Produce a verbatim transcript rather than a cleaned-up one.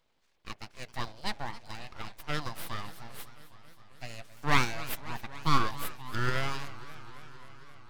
and it is deliberately italicizes the phrase with a cross.